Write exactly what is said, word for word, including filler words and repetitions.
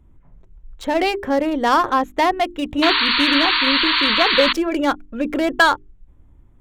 छड़े खरे लाह् आस्तै में कट्ठियां कीती दियां कीमती चीजां बेची ओड़ियां। विक्रेता